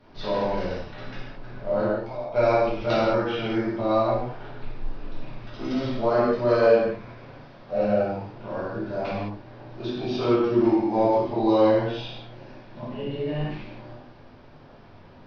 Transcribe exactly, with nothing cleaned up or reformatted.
So I pop out the fabric, show you the bottom. Use white thread and dark it down. This can sew through multiple layers. Want me to do that?